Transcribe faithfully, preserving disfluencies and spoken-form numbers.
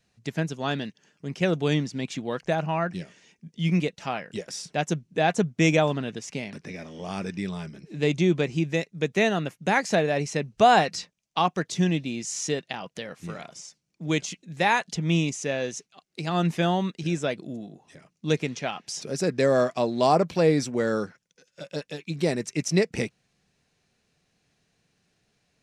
defensive lineman, when Caleb Williams makes you work that hard, yeah. you can get tired. Yes. That's a that's a big element of this game. But they got a lot of D linemen. They do, but he th- but then on the backside of that, he said, but opportunities sit out there for yeah. us. Which yeah. that to me says on film, he's yeah. like, ooh, yeah. licking chops. So I said there are a lot of plays where, uh, again, it's it's nitpick.